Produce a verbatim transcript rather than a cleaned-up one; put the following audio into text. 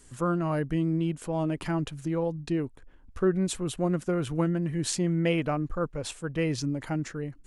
Verneuil being needful on account of the old duke, Prudence was one of those women who seem made on purpose for days in the country.